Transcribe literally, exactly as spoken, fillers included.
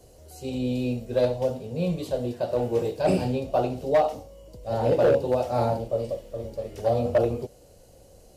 si Greyhound ini bisa dikategorikan anjing paling tua. Nah, anjing paling tua, ah, anjing paling paling paling tua. Anjing paling tua.